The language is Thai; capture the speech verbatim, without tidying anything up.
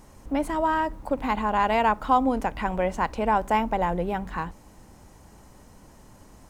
ไม่ทราบว่าคุณแพทาราได้รับข้อมูลจากทางบริษัทที่เราแจ้งไปแล้วหรือยังคะ